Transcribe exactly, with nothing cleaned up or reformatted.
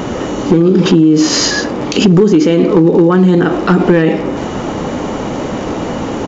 Then he's he both his hand one hand up upright.